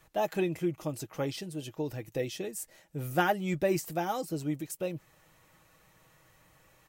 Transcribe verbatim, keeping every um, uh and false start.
That could include consecrations, which are called hekdeshes, value-based vows, as we've explained.